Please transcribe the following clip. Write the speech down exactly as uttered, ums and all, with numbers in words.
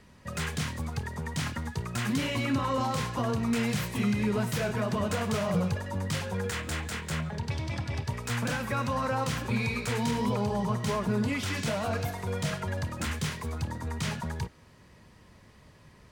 Мне немало поместилось всякого добра, разговоров и уловок можно не считать.